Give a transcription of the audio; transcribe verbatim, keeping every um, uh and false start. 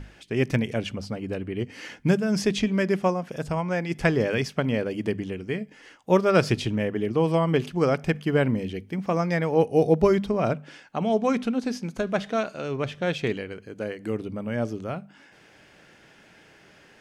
İşte yetenek yarışmasına gider biri. Neden seçilmedi falan. E tamam da yani İtalya'ya da İspanya'ya da gidebilirdi. Orada da seçilmeyebilirdi. O zaman belki bu kadar tepki vermeyecektim falan. Yani o, o, o boyutu var. Ama o boyutun ötesinde tabii başka başka şeyleri de gördüm ben o yazıda.